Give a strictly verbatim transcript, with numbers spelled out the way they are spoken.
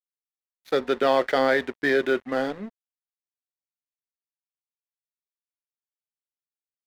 said the dark-eyed, bearded man.